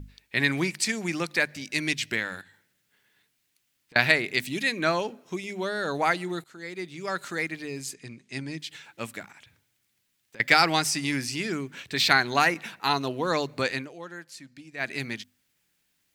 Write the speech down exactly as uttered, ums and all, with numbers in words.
And in week two, we looked at the image bearer. That, hey, if you didn't know who you were or why you were created, you are created as an image of God. That God wants to use you to shine light on the world, but in order to be that image,